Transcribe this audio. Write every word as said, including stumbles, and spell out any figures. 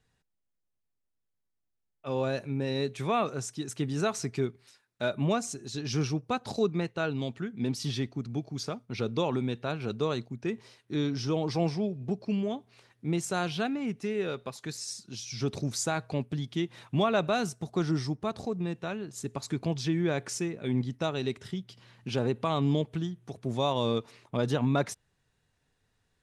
Ouais, mais tu vois, ce qui, ce qui est bizarre, c'est que euh, moi, c'est- je je joue pas trop de métal non plus, même si j'écoute beaucoup ça. J'adore le métal, j'adore écouter. Euh, j'en, j'en joue beaucoup moins, mais ça a jamais été euh, parce que c- je trouve ça compliqué. Moi, à la base, pourquoi je joue pas trop de métal, c'est parce que quand j'ai eu accès à une guitare électrique, j'avais pas un ampli pour pouvoir, euh, on va dire,